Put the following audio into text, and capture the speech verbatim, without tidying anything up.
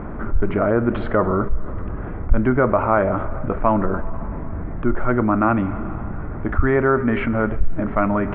Vijaya the discoverer, Panduga Bahaya the founder, Duke Hagamanani the creator of nationhood, and finally